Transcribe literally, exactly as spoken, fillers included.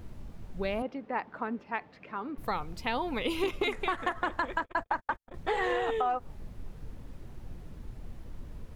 Where did that contact come from? Tell me. oh.